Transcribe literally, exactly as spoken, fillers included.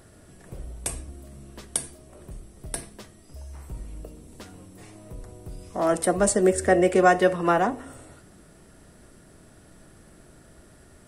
और चम्मच से मिक्स करने के बाद जब हमारा